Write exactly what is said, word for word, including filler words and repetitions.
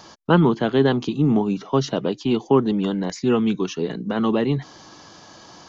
من معتقدم که این محیطها شبکهی خرد میان نسلی را میگشایند، بنابراین